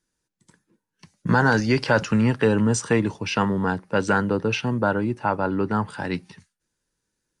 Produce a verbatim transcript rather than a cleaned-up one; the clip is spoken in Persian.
من از یه کتونی قرمز خیلی خوشم اومد و زن داداشم برای تولدم خرید.